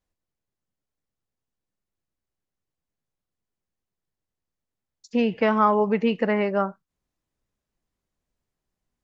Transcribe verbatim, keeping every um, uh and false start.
ठीक है, हाँ वो भी ठीक रहेगा।